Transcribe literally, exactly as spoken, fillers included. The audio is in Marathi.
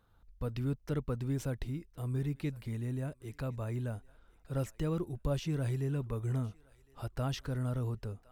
पदव्युत्तर पदवीसाठी अमेरिकेत गेलेल्या एका बाईला रस्त्यावर उपाशी राहिलेलं बघणं हताश करणारं होतं.